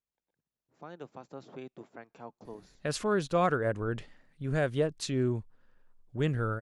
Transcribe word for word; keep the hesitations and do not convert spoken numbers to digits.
Find the fastest way to Frankel Close. As for his daughter, Edward, you have yet to win her